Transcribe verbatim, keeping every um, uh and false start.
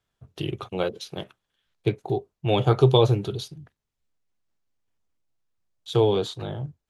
っていう考えですね。結構、もうひゃくパーセントですね。そうですね。